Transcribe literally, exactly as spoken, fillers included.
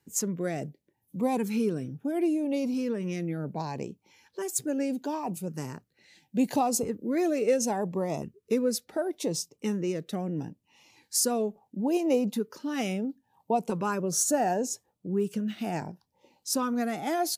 some bread, bread of healing. Where do you need healing in your body? Let's believe God for that, because it really is our bread. It was purchased in the atonement. So we need to claim what the Bible says we can have. So I'm going to ask